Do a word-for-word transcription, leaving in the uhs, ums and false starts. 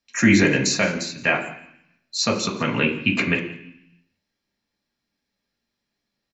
treason and sentenced to death. Subsequently, he committed